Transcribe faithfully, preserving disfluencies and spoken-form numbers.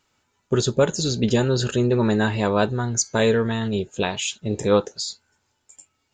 Por su parte sus villanos rinden homenaje a Batman, Spider-Man y Flash, entre otros.